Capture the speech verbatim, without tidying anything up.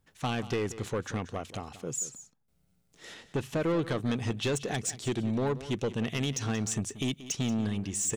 five days before Trump left office. The federal government had just executed more people than any time since eighteen ninety-six.